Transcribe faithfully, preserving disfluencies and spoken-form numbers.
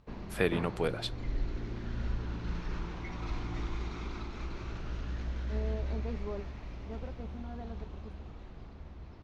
hacer y no puedas. Eh, el béisbol. Yo creo que es uno de los deportes